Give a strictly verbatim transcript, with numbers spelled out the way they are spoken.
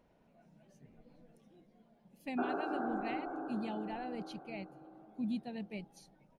Femada de burret i llaurada de xiquet, collita de pets.